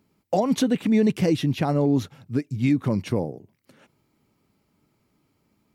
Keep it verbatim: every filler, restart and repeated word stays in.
onto the communication channels that you control.